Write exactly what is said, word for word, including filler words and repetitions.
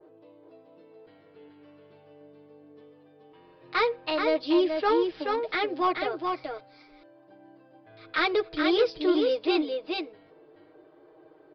and energy, energy from food and water, and, water. and a place, and a place to live in.